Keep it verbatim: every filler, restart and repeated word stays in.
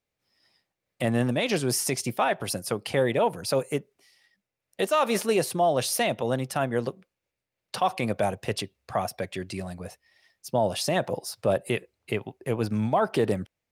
And then the majors was sixty-five percent. So it carried over. So it it's obviously a smallish sample. Anytime you're look, talking about a pitching prospect, you're dealing with smallish samples, but it, it, it was market